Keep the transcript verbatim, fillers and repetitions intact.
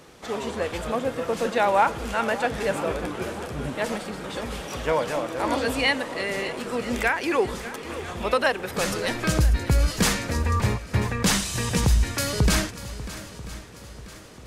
Czuło się źle, więc może tylko to działa na meczach wyjazdowych. Jak myślisz, Zbysiu? Działa, działa, działa. A może zjem yy, i Górnika, i Ruch, bo to derby w końcu, nie?